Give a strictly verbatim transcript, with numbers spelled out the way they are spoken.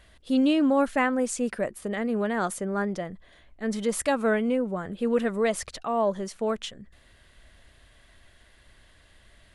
He knew more family secrets than anyone else in London, and to discover a new one he would have risked all his fortune.